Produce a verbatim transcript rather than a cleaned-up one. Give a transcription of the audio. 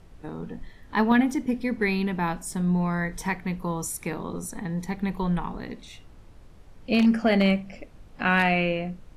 I wanted to pick your brain about some more technical skills and technical knowledge. In clinic, I